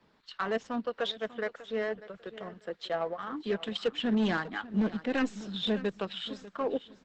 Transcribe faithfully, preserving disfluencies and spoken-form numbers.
Ale są to też refleksje dotyczące ciała i oczywiście przemijania. No i teraz, żeby to wszystko